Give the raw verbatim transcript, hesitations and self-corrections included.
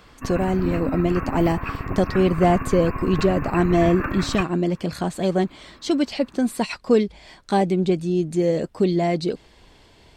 استراليا وعملت على تطوير ذاتك وإيجاد عمل، إنشاء عملك الخاص أيضا، شو بتحب تنصح كل قادم جديد، كل لاجئ؟